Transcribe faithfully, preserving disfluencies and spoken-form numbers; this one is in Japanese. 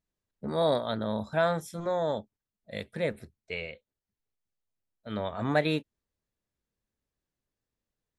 でも、あの、フランスの、えークレープって、あの、あんまり、